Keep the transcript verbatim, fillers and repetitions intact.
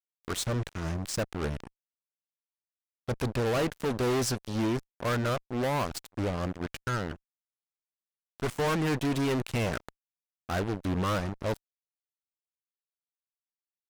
for some time separated. But the delightful days of youth are not lost beyond return. Perform your duty in camp. I will do mine elsewhere.